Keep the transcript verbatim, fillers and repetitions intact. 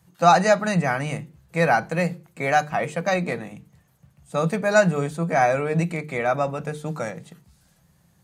तो आज આપણે જાણીએ કે રાત્રે કેળા ખાઈ શકાય કે નહીં। સૌથી પહેલા જોઈશું કે આયુર્વેદિક એ કેળા બાબતે શું કહે છે।